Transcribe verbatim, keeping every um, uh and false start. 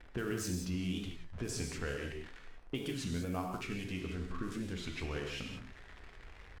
There is indeed this in trade. It gives women an opportunity of improving their situation.